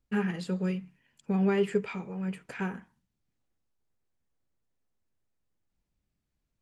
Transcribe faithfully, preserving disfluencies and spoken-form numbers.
他还是会往外去跑，往外去看。